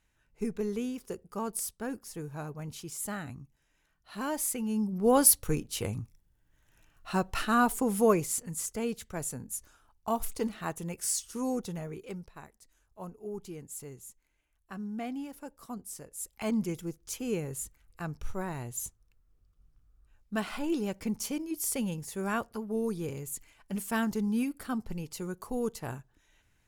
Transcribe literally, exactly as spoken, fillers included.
who believed that God spoke through her when she sang. Her singing was preaching. Her powerful voice and stage presence often had an extraordinary impact on audiences, and many of her concerts ended with tears and prayers. Mahalia continued singing throughout the war years and found a new company to record her.